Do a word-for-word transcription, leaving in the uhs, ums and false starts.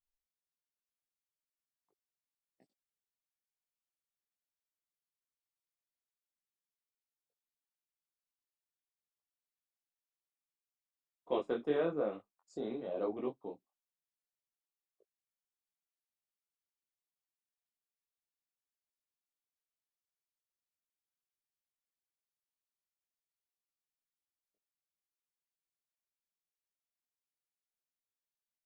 Com certeza. Sim, era o grupo.